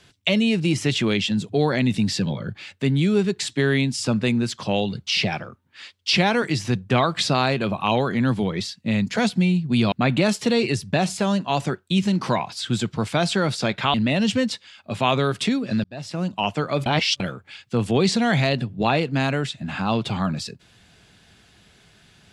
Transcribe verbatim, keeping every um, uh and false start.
any of these situations or anything similar, then you have experienced something that's called chatter. Chatter is the dark side of our inner voice, and trust me, we all. My guest today is best-selling author Ethan Kross, who's a professor of psychology and management, a father of two, and the best-selling author of Chatter, The Voice in Our Head, Why It Matters, and How to Harness It.